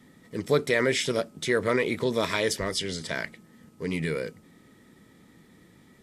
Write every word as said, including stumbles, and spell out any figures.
Inflict damage to, the, to your opponent equal to the highest monster's attack when you do it.